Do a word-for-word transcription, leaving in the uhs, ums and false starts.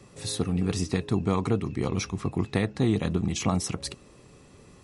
Profesor Univerziteta u Beogradu, Biološkog fakulteta i redovni član Srpske